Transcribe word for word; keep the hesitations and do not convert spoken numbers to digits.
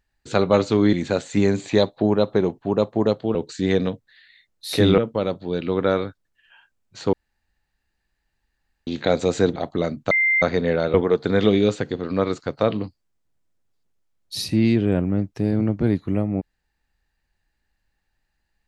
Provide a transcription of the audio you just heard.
salvar su vida, esa ciencia pura, pero pura, pura, pura oxígeno que Sí, logra para poder lograr sobre alcanza a hacer a plantar, a generar, logró tenerlo vivo hasta que fueron a rescatarlo. sí, realmente una película muy